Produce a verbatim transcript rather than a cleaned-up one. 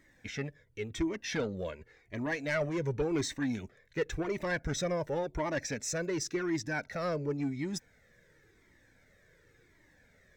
into a chill one. And right now we have a bonus for you. Get twenty-five percent off all products at Sunday Scaries dot com when you use